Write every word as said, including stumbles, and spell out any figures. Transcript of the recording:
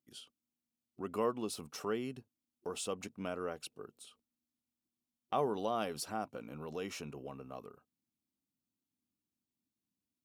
regardless of trade or subject matter experts. Our lives happen in relation to one another.